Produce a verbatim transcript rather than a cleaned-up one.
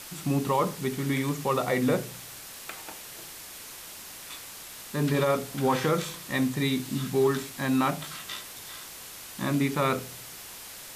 smooth rod which will be used for the idler. Then there are washers, M three bolts and nuts, and these are